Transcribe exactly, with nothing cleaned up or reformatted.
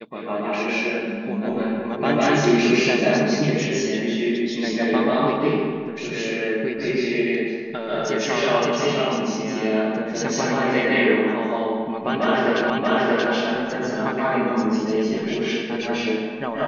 这会吧，就是我们我们班级就是在几年之前去举行了一个班会，就是会去呃介绍介绍一些的相关的一些内容，然后我们班主任的时候班主任的时候分享了他给孩子的一些故事，当时让我